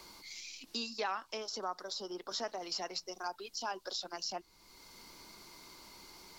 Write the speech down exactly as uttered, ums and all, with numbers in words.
y ya eh, se va a proceder pues, a realizar este RAPIDS al personal sanitario